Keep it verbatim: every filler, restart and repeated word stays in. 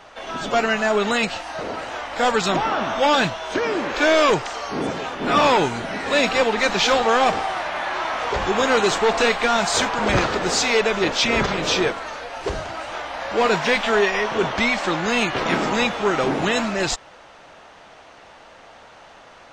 Spider-Man now with Link. Covers him. One, two. No. Link able to get the shoulder up. The winner of this will take on Superman for the C A W Championship. What a victory it would be for Link if Link were to win this.